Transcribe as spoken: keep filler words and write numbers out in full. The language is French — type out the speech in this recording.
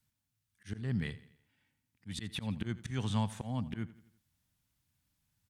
Je l'aimais. Nous étions deux purs enfants, deux